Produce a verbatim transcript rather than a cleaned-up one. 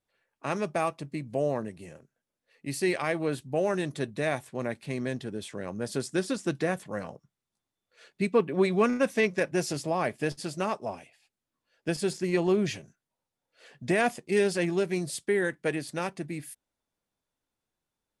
I'm about to be born again. You see, I was born into death when I came into this realm. This is, this is the death realm. People, we want to think that this is life. This is not life. This is the illusion. Death is a living spirit, but it's not to be